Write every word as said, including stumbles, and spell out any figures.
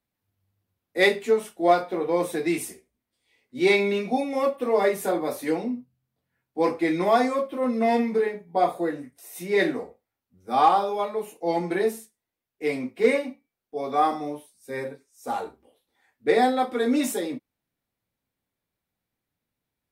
Hechos cuatro doce dice: y en ningún otro hay salvación, porque no hay otro nombre bajo el cielo dado a los hombres en que podamos ser salvos. Vean la premisa.